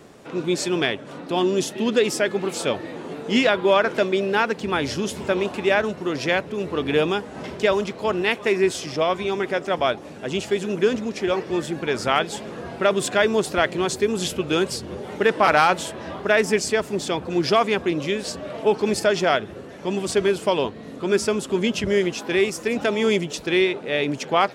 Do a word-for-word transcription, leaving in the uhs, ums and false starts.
com o ensino médio. Então o aluno estuda e sai com profissão. E agora também nada que mais justo também criar um projeto, um programa que é onde conecta esse jovem ao mercado de trabalho. A gente fez um grande mutirão com os empresários para buscar e mostrar que nós temos estudantes preparados para exercer a função como jovem aprendiz ou como estagiário. Como você mesmo falou, começamos com vinte mil em vinte e três, trinta mil em vinte e três, é, em vinte e quatro.